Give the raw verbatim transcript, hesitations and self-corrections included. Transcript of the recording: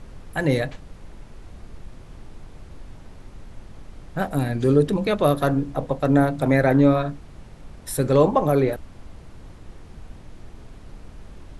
aneh ya. Heeh, dulu itu mungkin apa kan apa karena kameranya segelombang kali ya.